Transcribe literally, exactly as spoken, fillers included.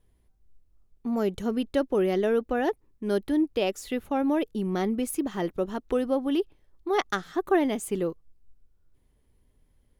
মধ্যবিত্ত পৰিয়ালৰ ওপৰত নতুন টেক্স ৰিফৰ্মৰ ইমান বেছি ভাল প্ৰভাৱ পৰিব বুলি মই আশা কৰা নাছিলোঁ।